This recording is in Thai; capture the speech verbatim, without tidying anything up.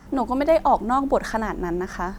หนูก็ไม่ได้ออกนอกบทขนาดนั้นนะคะ